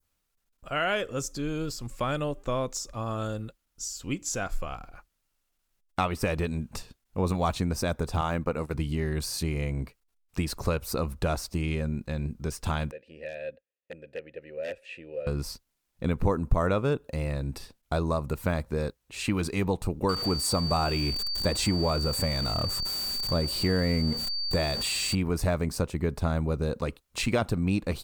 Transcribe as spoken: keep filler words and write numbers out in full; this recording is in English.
All right, let's do some final thoughts on Sweet Sapphire. Obviously, I didn't, I wasn't watching this at the time, but over the years, seeing these clips of Dusty and, and this time that he had in the W W F, she was an important part of it, and I love the fact that she was able to work with somebody that she was a fan of. Like, hearing that she was having such a good time with it. Like, she got to meet a